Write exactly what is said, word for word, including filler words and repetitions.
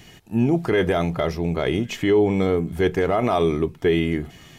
Nu credeam că ajung aici, fiu un veteran al luptei